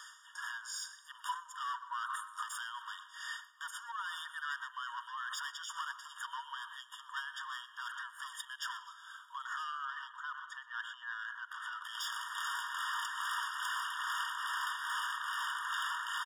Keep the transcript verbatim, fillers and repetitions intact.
It has improved our work profoundly. Before I enter into my remarks, I just want to take a moment and congratulate Doctor Faith Mitchell on her incredible tenure here at the Foundation.